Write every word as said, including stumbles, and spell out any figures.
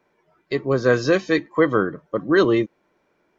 It was as if it quivered, but really